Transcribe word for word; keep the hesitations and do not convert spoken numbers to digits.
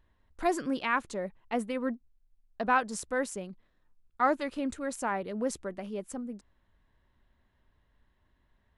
Presently after, as they were about dispersing, Arthur came to her side and whispered that he had something to